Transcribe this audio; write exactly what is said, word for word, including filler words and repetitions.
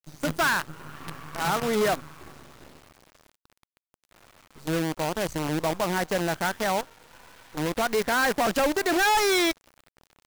rất xa, khá nguy hiểm. Dương có thể xử lý bóng bằng hai chân là khá khéo. Cú thoát đi khai, khoảng trống dứt điểm ngay.